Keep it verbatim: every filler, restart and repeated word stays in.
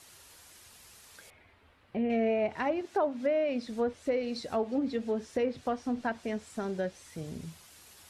É, aí talvez vocês, alguns de vocês possam estar pensando assim: